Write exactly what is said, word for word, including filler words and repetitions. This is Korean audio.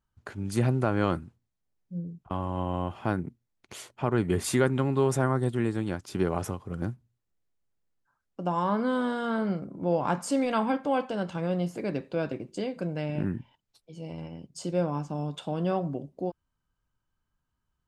금지한다면, 음. 어, 한, 하루에 몇 시간 정도 사용하게 해줄 예정이야, 집에 와서, 그러면? 나는 뭐 아침이랑 활동할 때는 당연히 쓰게 냅둬야 되겠지? 근데 음, 이제 집에 와서 저녁 먹고